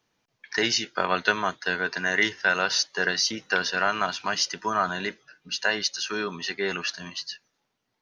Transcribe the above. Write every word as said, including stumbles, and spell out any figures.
Teisipäeval tõmmati aga Tenerife Las Teresitase rannas masti punane lipp, mis tähistas ujumise keelustamist.